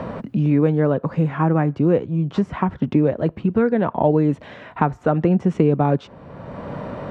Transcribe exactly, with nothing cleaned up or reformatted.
you and you're like, okay, how do I do it? You just have to do it. Like, people are going to always have something to say about you.